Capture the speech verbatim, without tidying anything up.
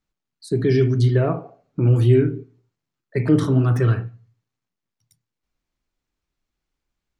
Ce que je vous dis là, mon vieux, est contre mon intérêt.